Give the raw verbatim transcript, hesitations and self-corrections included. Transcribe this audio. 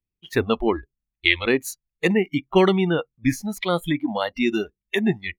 ചെന്നപ്പോൾ എമിറേറ്റ്സ് എന്നെ ഇക്കോണമീന്ന് ബിസിനസ് ക്ലാസിലേക്ക് മാറ്റിയത് എന്നെ ഞെട്ടിച്ചു.